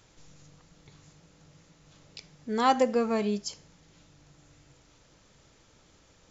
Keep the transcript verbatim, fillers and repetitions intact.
надо говорить